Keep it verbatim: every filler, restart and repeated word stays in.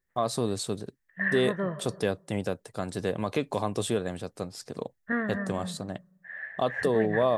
あ、そうです、そうです。なるほで、ちょっとど。やってみたって感じで、まあ結構半年ぐらいでやめちゃったんですけど、うんやってまうんうん。したね。あすごいとは、